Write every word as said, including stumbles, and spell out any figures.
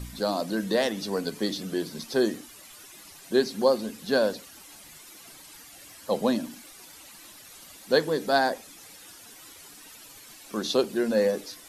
jobs. Their daddies were in the fishing business too. This wasn't just a whim. They went back, forsook their nets,